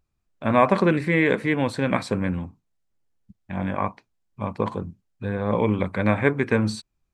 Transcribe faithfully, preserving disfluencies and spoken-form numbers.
انا اعتقد ان في في ممثلين احسن منه. يعني أعت- اعتقد. آه، اقول لك انا احب تمثيل